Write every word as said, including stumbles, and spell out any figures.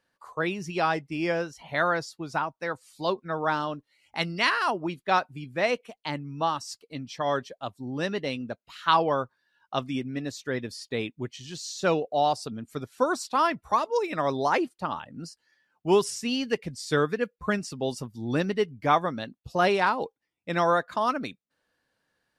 crazy ideas. Harris was out there floating around. And now we've got Vivek and Musk in charge of limiting the power of the administrative state, which is just so awesome. And for the first time, probably in our lifetimes, we'll see the conservative principles of limited government play out in our economy.